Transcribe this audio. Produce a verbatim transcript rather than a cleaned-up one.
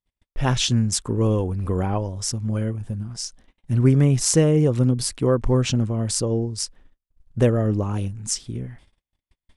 Passions grow and growl somewhere within us, and we may say of an obscure portion of our souls, there are lions here.